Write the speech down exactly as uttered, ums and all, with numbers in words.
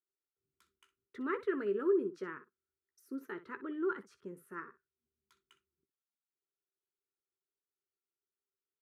Tumatir mai launin ja, tsutsa ta ɓullo a cikinsa.